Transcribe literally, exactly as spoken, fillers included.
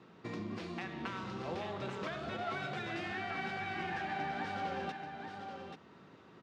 and I wanna spend it with you.